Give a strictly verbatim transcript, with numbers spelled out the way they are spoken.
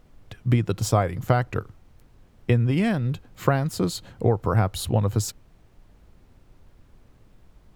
be the deciding factor. In the end, Francis, or perhaps one of his